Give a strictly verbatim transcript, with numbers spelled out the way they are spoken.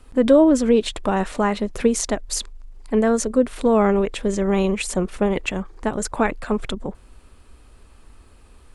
The door was reached by a flight of three steps, and there was a good floor on which was arranged some furniture that was quite comfortable.